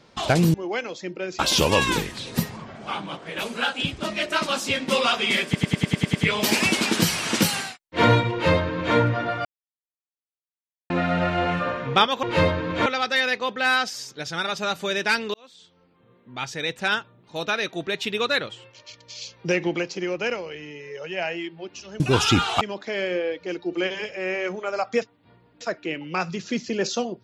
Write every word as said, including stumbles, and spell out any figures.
Tan muy bueno, siempre decimos. Pasodobles. Vamos a esperar un ratito que estamos haciendo la dieta. Vamos con la batalla de coplas. La semana pasada fue de tangos. Va a ser esta, Jota, de cuplés chirigoteros. De cuplés chirigoteros. Y oye, hay muchos ejemplos. Decimos que, que el cuplé es una de las piezas que más difíciles son